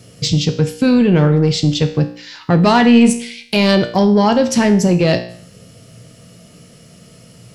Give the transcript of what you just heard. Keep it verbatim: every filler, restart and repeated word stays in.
relationship with food and our relationship with our bodies. And a lot of times I get